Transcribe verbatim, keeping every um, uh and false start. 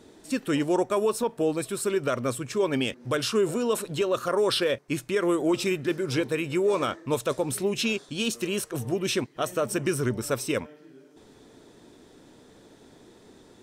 то его руководство полностью солидарно с учеными. Большой вылов – дело хорошее и в первую очередь для бюджета региона. Но в таком случае есть риск в будущем остаться без рыбы совсем.